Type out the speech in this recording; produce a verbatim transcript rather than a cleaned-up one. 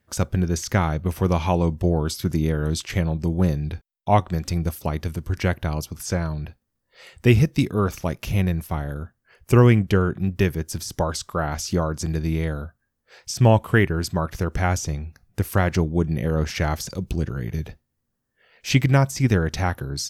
up into the sky before the hollow bores through the arrows channeled the wind, augmenting the flight of the projectiles with sound. They hit the earth like cannon fire, throwing dirt and divots of sparse grass yards into the air. Small craters marked their passing, the fragile wooden arrow shafts obliterated. She could not see their attackers,